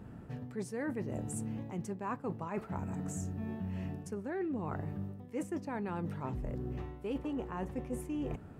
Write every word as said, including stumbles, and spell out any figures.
preservatives, and tobacco byproducts. To learn more, visit our nonprofit, Vaping Advocacy